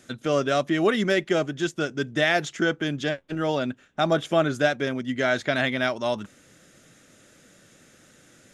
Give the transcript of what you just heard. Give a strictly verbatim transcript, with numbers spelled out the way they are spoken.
in Philadelphia. What do you make of just the, the dad's trip in general, and how much fun has that been with you guys kind of hanging out with all the